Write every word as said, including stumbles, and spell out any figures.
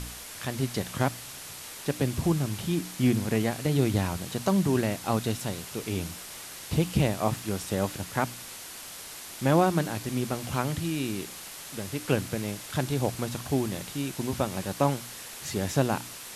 ขั้นที่เจ็ดครับจะเป็นผู้นำที่ยืนระยะได้ยาวๆนะจะต้องดูแลเอาใจใส่ตัวเอง take care of yourself นะครับแม้ว่ามันอาจจะมีบางครั้งที่อย่างที่เกริ่นไปในขั้นที่หกเมื่อสักครู่เนี่ยที่คุณผู้ฟังอาจจะต้องเสียสละ